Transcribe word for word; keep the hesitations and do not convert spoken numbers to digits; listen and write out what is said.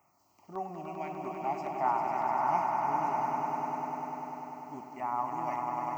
พรุ่งนี้เป็นวันหยุดราชการนะหยุดยาวด้วย